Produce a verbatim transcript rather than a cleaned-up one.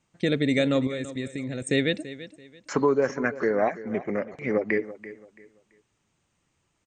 කියලා පිළිගන්න ඔබ S B S සිංහල සේවයට. සුබ උදෑසනක් වේවා නිපුණ ඒ වගේ